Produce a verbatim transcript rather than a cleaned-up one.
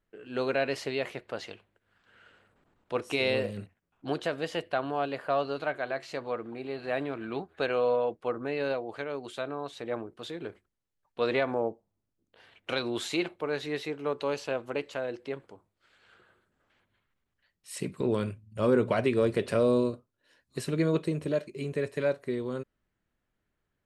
lograr ese viaje espacial. Porque Sí, muchas veces estamos alejados de otra galaxia por miles de años luz, pero por medio de agujeros de gusano sería muy posible. Podríamos reducir, por así decirlo, toda esa brecha del tiempo. sí, pues bueno. No, pero acuático, hay cachado. Eso es lo que me gusta de Interestelar, Interestelar, que bueno,